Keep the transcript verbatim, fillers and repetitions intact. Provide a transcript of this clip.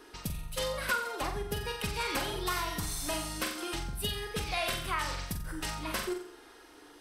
天空也會變得更加美麗，明月照遍地球，呼啦呼。